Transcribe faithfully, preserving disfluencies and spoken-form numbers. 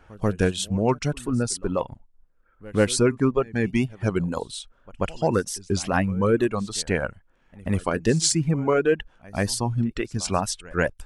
for there is more dreadfulness below. Where Sir Gilbert may be, heaven knows, but Hollis is lying murdered on the stair, and if I didn't see him murdered, I saw him take his last breath.